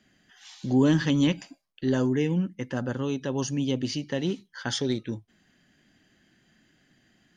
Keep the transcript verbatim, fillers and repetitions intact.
Guggenheimek laurehun eta berrogeita bost mila bisitari jaso ditu.